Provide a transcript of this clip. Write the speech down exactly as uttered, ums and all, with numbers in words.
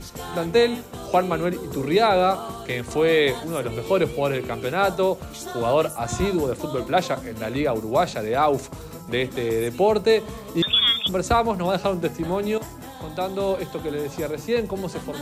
plantel. Juan Manuel Iturriaga, que fue uno de los mejores jugadores del campeonato, jugador asiduo de fútbol playa en la Liga Uruguaya de A U F de este deporte. Y conversamos, nos va a dejar un testimonio contando esto que le decía recién, cómo se formó